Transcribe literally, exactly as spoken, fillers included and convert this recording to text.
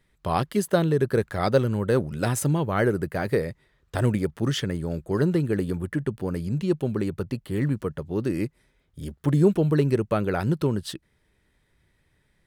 பாகிஸ்தான்ல இருக்கற காதலனோட உல்லாசமா வாழறதுக்காக தன்னுடைய புருஷனையும் குழந்தைங்களையும் விட்டுட்டு போன இந்திய பொம்பளைய பத்தி கேள்விப்பட்டபோது இப்படியும் பொம்பளைங்க இருப்பாங்களான்னு தோணுச்சு.